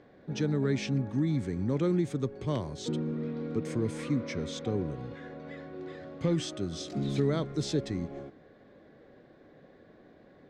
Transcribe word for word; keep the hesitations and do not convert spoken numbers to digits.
generation grieving not only for the past, but for a future stolen. Posters throughout the city